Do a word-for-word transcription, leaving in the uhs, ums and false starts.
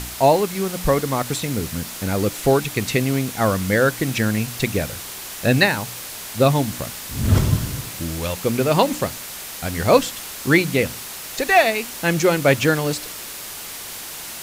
all of you in the pro-democracy movement, and I look forward to continuing our American journey together. And now, the home front. Welcome to the home front. I'm your host, Reed Galen. Today, I'm joined by journalist